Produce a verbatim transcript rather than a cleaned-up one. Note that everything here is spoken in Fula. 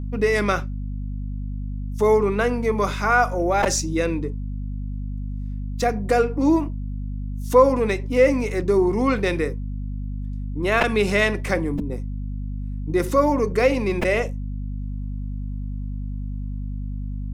tude e ma fowru nangi mo haa o waasi yande caggal ɗum fowru ne ƴeeŋi e dow rulde nde ñaami heen kañum ne nde fowru gayni nde